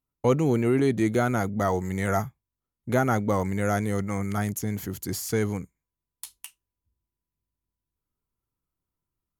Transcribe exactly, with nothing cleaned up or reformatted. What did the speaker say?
Ọdún wo ni orílẹ̀-èdè Ghana gba òmìnira? Ghana gba òmìnira ní ọdún nineteen fifty-seven.